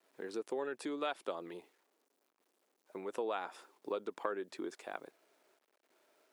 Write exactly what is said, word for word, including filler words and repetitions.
There's a thorn or two left on me." And with a laugh, Blood departed to his cabin.